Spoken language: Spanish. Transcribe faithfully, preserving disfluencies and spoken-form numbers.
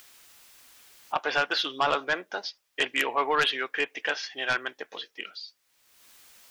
A pesar de sus malas ventas, el videojuego recibió críticas generalmente positivas.